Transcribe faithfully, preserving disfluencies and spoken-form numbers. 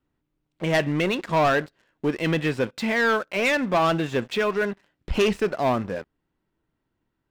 It had many cards with images of terror and bondage of children pasted on them.